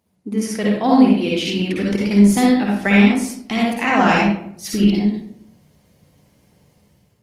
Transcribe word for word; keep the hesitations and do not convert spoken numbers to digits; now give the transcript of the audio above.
This could only be achieved with the consent of France and its ally, Sweden.